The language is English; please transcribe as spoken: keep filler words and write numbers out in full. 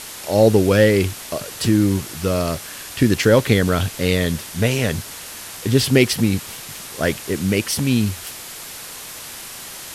all the way uh, to the to the trail camera, and man, it just makes me like it makes me